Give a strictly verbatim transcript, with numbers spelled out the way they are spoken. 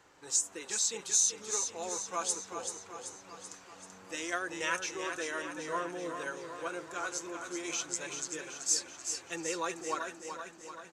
They just seem to see it all across the pool. They are natural, they are normal, they're one of God's little creations that He's given us. And they like water.